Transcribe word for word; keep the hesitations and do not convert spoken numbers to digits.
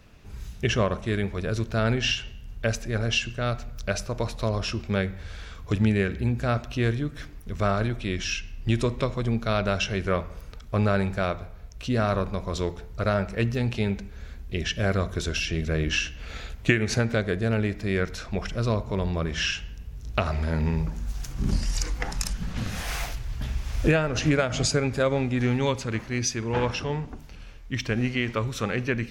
És arra kérünk, hogy ezután is ezt élhessük át, ezt tapasztalhassuk meg, hogy minél inkább kérjük, várjuk és nyitottak vagyunk áldásaidra, annál inkább kiáradnak azok ránk egyenként, és erre a közösségre is. Kérünk szent lelked jelenlétéért most ez alkalommal is. Amen. János írása szerinti evangélium nyolcadik részéből olvasom Isten igét a huszonegyedik